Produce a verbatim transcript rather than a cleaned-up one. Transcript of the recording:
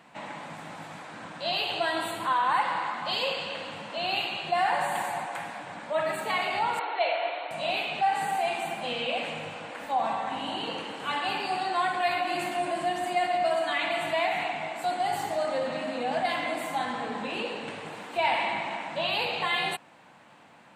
eight ones are eight. eight plus what is carried out? six. eight plus six is fourteen. Again you will not write these two digits here because nine is left. So this four will be here and this one will be kept. eight times